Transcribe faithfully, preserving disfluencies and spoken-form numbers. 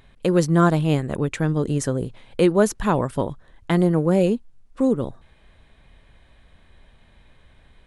It was not a hand that would tremble easily. It was powerful, and in a way, brutal.